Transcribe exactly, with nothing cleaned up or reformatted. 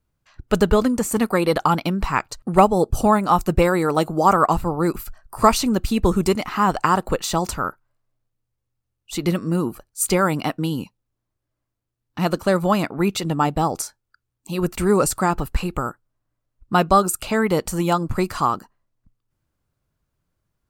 But the building disintegrated on impact, rubble pouring off the barrier like water off a roof, crushing the people who didn't have adequate shelter. She didn't move, staring at me. I had the clairvoyant reach into my belt. He withdrew a scrap of paper. My bugs carried it to the young precog.